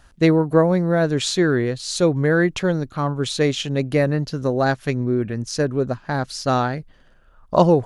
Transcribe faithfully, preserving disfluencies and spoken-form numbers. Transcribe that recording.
They were growing rather serious, so Mary turned the conversation again into the laughing mood and said with a half sigh, "Oh,